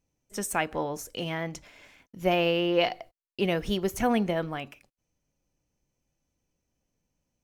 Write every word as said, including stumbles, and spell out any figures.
disciples, and they, you know, he was telling them, like,